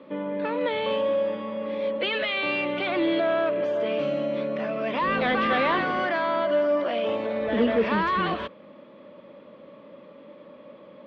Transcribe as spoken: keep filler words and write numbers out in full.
Eritrea? Leave with me tonight.